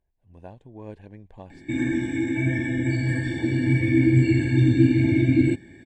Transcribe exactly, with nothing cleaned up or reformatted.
and without a word having passed